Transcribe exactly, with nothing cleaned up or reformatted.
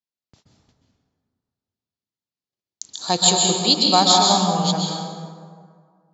Хочу купить вашего мужа.